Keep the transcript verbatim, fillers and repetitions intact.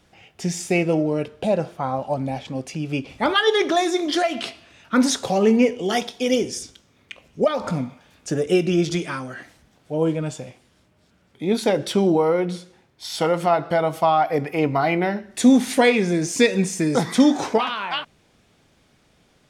to say the word pedophile on national T V. I'm not even glazing Drake. I'm just calling it like it is. Welcome to the A D H D Hour. What were you gonna say? You said two words, certified pedophile and a minor. Two phrases, sentences, two cries.